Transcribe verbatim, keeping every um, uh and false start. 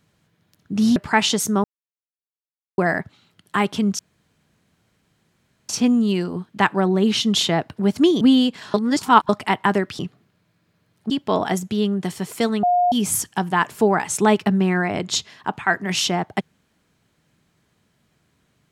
the precious moment where I can continue that relationship with me. We look at other people as being the fulfilling piece of that for us, like a marriage, a partnership, a